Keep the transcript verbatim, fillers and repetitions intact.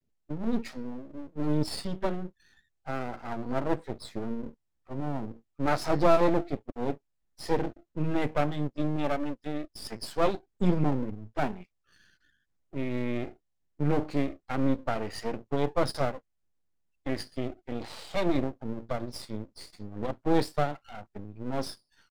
mucho, me incitan a, a una reflexión como más allá de lo que puede ser netamente y meramente sexual y momentáneo. Eh, lo que a mi parecer puede pasar es que el género como tal, si, si no le apuesta a tener unas,